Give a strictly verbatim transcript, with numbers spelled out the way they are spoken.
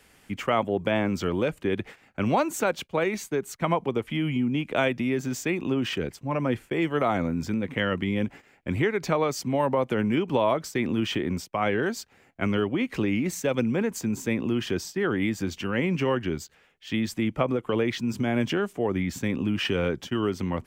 Travel bans are lifted. And one such place that's come up with a few unique ideas is Saint Lucia. It's one of my favorite islands in the Caribbean. And here to tell us more about their new blog, Saint Lucia Inspires, and their weekly Seven Minutes in Saint Lucia series is Geraine Georges. She's the Public Relations Manager for the Saint Lucia Tourism